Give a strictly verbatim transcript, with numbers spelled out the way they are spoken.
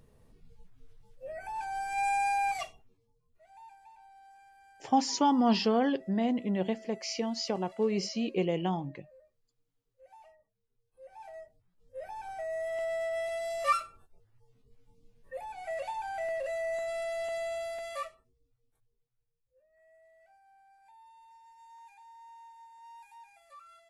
François Mongeol mène une réflexion sur la poésie et les langues.